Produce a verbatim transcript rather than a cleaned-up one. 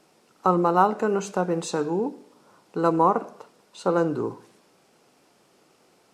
El malalt que no està ben segur, la mort se l'enduu.